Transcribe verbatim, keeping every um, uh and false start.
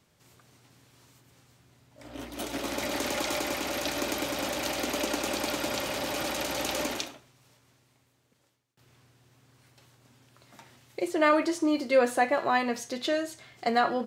Okay, so now we just need to do a second line of stitches, and that will